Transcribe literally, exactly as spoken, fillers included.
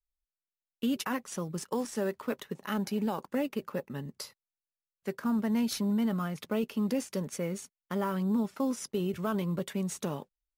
Each axle was also equipped with anti-lock brake equipment. The combination minimized braking distances, allowing more full-speed running between stops.